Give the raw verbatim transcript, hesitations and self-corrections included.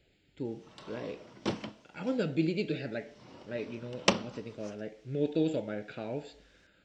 to like I want the ability to have like like you know what's that thing called like motors on my calves